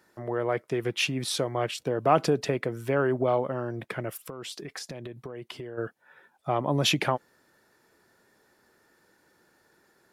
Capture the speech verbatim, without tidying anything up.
where like they've achieved so much. They're about to take a very well-earned kind of first extended break here, um, unless you count